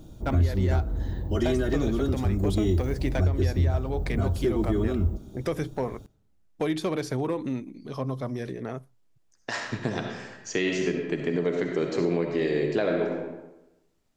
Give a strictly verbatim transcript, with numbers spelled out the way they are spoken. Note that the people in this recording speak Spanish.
cambiaría el efecto mariposa, entonces quizá cambiaría algo que no quiero cambiar. Entonces, por, por ir sobre seguro, mejor no cambiaría nada. Sí, te, te entiendo perfecto. De hecho, como que, claro,